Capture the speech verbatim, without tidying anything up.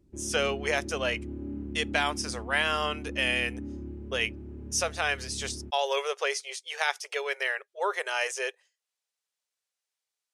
So we have to, like, it bounces around, and, like, sometimes it's just all over the place, and you, you have to go in there and organize it.